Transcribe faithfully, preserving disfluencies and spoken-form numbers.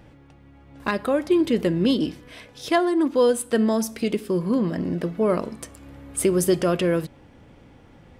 According to the myth, Helen was the most beautiful woman in the world. She was the daughter of